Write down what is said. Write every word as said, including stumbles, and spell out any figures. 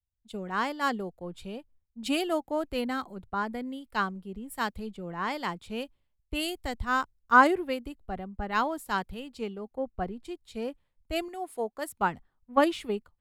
જોડાયેલા લોકો છે, જે લોકો તેના ઉત્પાદનની કામગીરી સાથે જોડાયેલા છે તે તથા આયુર્વેદિક પરંપરાઓ સાથે જે લોકો પરિચિત છે તેમનું ફોકસ પણ વૈશ્વિક